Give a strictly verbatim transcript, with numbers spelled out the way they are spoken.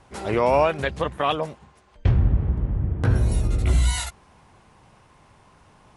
Ayun, network problem.